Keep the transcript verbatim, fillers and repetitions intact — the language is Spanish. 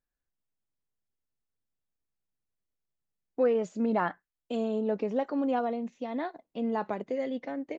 Pues mira, en lo que es la Comunidad Valenciana, en la parte de Alicante,